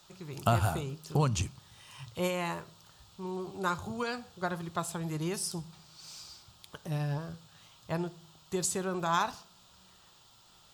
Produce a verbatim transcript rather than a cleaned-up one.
que vem, Aham. Perfeito. Onde? É, na rua, agora vou lhe passar o endereço, é, é no terceiro andar,